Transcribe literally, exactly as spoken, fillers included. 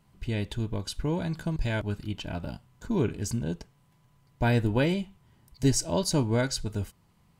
P I Toolbox Pro and compare with each other. Cool, isn't it? By the way, this also works with the